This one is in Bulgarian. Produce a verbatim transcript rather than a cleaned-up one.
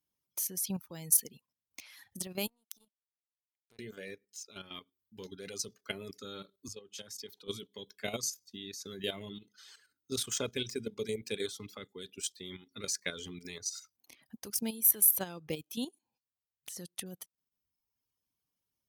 с инфлуенсъри. Здравей, Ники! Привет! А, благодаря за поканата за участие в този подкаст и се надявам за слушателите да бъде интересно това, което ще им разкажем днес. А тук сме и с а, Бети. Се чувате?